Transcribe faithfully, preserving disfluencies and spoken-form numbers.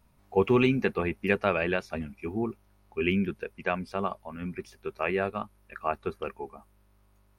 Kodulinde tohib pidada väljas ainult juhul, kui lindude pidamisala on ümbritsetud aiaga ja kaetud võrguga.